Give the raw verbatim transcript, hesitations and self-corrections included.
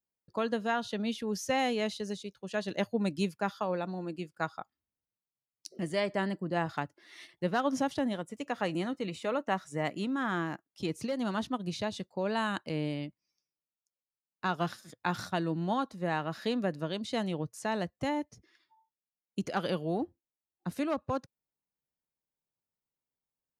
כל דבר שמישהו עושה, יש איזושהי תחושה של איך הוא מגיב ככה, או למה הוא מגיב ככה. אז זו הייתה נקודה אחת. דבר נוסף שאני רציתי ככה, עניין אותי לשאול אותך, זה האם, ה... כי אצלי אני ממש מרגישה שכל ה... החלומות והערכים והדברים שאני רוצה לתת, התערערו, אפילו הפודקאסט,